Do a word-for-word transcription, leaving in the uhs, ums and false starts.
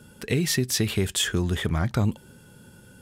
De A C I D zich heeft schuldig gemaakt aan